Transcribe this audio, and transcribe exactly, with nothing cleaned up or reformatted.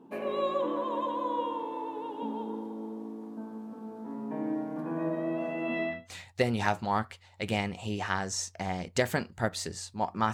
Then you have Mark. Again, he has uh, different purposes. Matthew